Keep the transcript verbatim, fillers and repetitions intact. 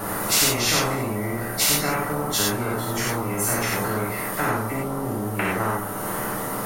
现效力于新加坡职业足球联赛球队淡滨尼米浪。